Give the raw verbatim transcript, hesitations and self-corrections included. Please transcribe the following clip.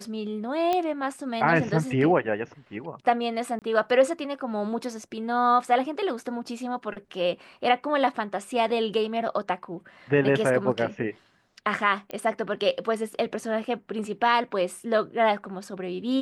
mil nueve más o menos. Ah, es entonces antigua, ya, ya es antigua. También es antigua, pero esa tiene como muchos spin-offs. A la gente le gustó muchísimo porque era como la fantasía del gamer otaku. De, de que esa es como época, que, sí. Ajá, exacto, porque pues es el personaje principal pues logra como sobrevivir